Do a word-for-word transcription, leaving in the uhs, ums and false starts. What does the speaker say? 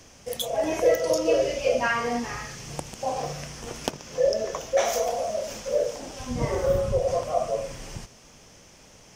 关键是作业有点难的拿。